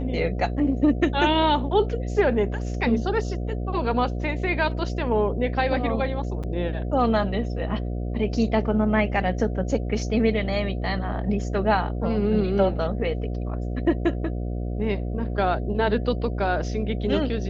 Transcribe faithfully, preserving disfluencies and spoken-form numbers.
っていうか。ああ、本当ですよね。確かにそれ知ってた方が、まあ、先生側としてもね、会話広がりますもんね。そうなんです。あ、あれ聞いたことないからちょっとチェックしてみるね、みたいなリストが、本当にどんどん増えてきます。ね、なんか、ナルトとか、進撃の巨人